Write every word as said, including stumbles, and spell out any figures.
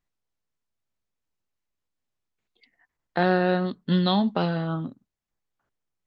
Euh, non, pas,